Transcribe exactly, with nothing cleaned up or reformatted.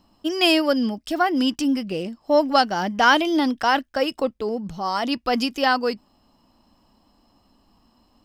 ನಿನ್ನೆ ಒಂದ್ ಮುಖ್ಯವಾದ್ ಮೀಟಿಂಗಿಗೆ ಹೋಗ್ವಾಗ ದಾರಿಲ್ ನನ್ ಕಾರ್ ಕೈಕೊಟ್ಟು ಭಾರಿ ಫಜೀತಿ ಆಗೋಯ್ತು.